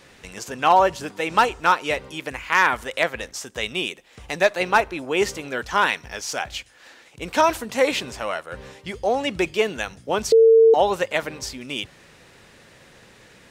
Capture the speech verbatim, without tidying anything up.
is the knowledge that they might not yet even have the evidence that they need, and that they might be wasting their time as such. In confrontations, however, you only begin them once you have all of the evidence you need.